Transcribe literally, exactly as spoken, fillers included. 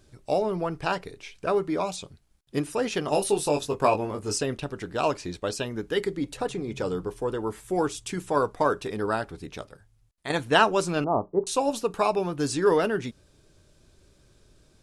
all in one package. That would be awesome. Inflation also solves the problem of the same temperature galaxies by saying that they could be touching each other before they were forced too far apart to interact with each other. And if that wasn't enough, it solves the problem of the zero energy